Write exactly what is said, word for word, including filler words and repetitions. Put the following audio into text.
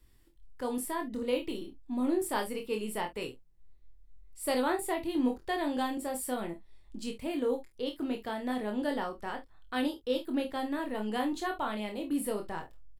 कंसात धुलेटी म्हणून साजरी केली जाते. सर्वांसाठी मुक्त रंगांचा सण जिथे लोक एकमेकांना रंग लावतात आणि एकमेकांना रंगांच्या पाण्याने भिजवतात.